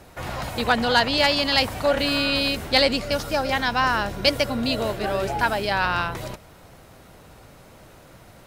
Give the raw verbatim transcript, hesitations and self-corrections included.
Y cuando la vi ahí en el Aizkorri, ya le dije, hostia, Ollana, va, vente conmigo, pero estaba ya